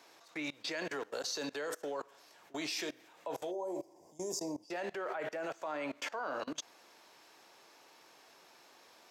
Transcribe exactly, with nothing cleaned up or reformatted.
be genderless, and therefore we should avoid using gender-identifying terms